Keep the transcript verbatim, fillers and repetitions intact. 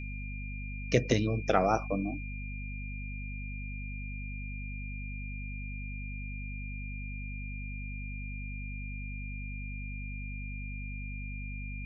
que tenga un trabajo, ¿no?